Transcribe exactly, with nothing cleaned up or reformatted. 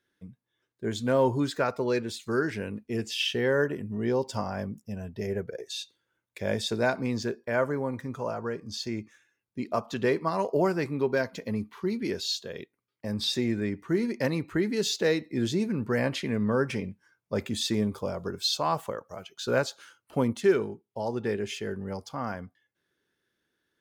There's no who's got the latest version. It's shared in real time in a database. Okay, so that means that everyone can collaborate and see the up-to-date model, or they can go back to any previous state and see the pre- any previous state. There's even branching and merging like you see in collaborative software projects. So that's point two, all the data is shared in real time.